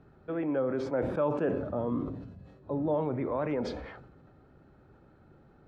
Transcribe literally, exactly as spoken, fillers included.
really noticed, and I felt it um, along with the audience,